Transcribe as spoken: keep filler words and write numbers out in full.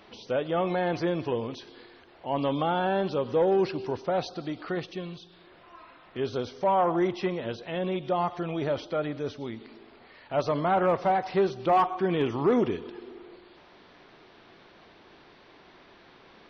that young man's influence on the minds of those who profess to be Christians is as far-reaching as any doctrine we have studied this week. As a matter of fact, his doctrine is rooted